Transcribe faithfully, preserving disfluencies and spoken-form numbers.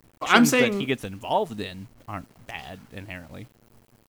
I'm saying that he gets involved in aren't bad inherently.